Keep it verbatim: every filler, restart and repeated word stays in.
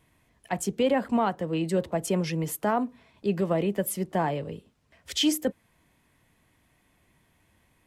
А теперь Ахматова идет по тем же местам и говорит о Цветаевой. В чисто